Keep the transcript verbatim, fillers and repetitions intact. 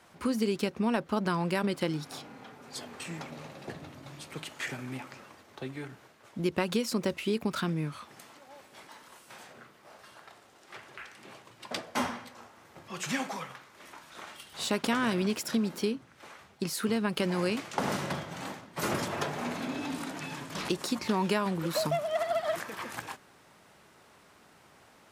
Pousse délicatement la porte d'un hangar métallique. Ça pue. C'est toi qui pue la merde. Ta gueule. Des pagaies sont appuyées contre un mur. Oh, tu viens ou quoi, là ? Chacun à une extrémité, il soulève un canoë et quitte le hangar en gloussant.